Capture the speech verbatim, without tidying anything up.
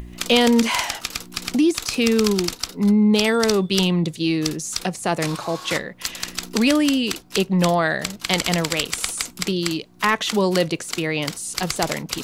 And these two narrow-beamed views of Southern culture really ignore and, and erase the actual lived experience of Southern people.